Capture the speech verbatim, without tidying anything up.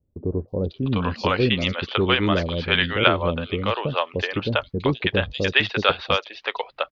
turul oleks inimestel võimalikult selge ülevaade ning arusaam teenuste, pakkide ja teiste tähtsaadiste kohta.